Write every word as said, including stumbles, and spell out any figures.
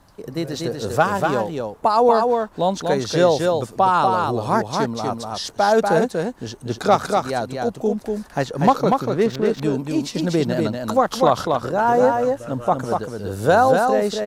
Dit is de, de Vario, Vario Power. Power Lans kan je zelf, zelf bepalen, bepalen hoe hard, hard je hem laat spuiten. spuiten. Dus de kracht, kracht die uit de kop komt. komt. Hij is makkelijk te wisselen. Duw hem ietsjes naar binnen en een kwartslag draaien. Dan pakken we de vuilvrees.